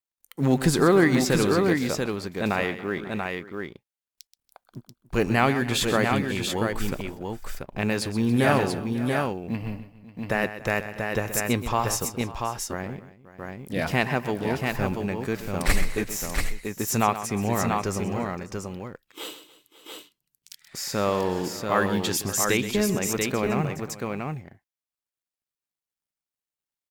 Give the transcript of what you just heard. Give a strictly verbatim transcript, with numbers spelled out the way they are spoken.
Well, because earlier you said it was earlier you said it was a good film, and I agree, and I agree. But now you're describing a woke film, and as we know, as we know, mm-hmm. that that that that's impossible, impossible, right? Right? Yeah. You can't have a woke yeah. film in a good film. It's it's an oxymoron. It doesn't work. It doesn't work. So, so are you just mistaken? Like, what's going on? Like, what's going on here?